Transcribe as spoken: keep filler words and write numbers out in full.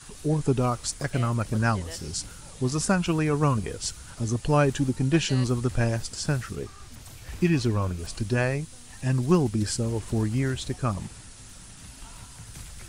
orthodox economic analysis was essentially erroneous as applied to the conditions of the past century. It is erroneous today and will be so for years to come.